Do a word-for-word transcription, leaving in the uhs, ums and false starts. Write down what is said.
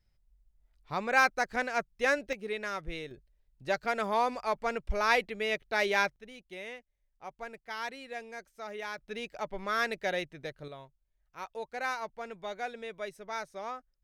हमरा तखन अत्यन्त घृणा भेल जखन हम अपन फ्लाइटमे एकटा यात्रीकेँ अपन कारी रङ्गक सहयात्रीक अपमान करैत देखलहुँ आ ओकरा अपन बगलमे बैसबासँ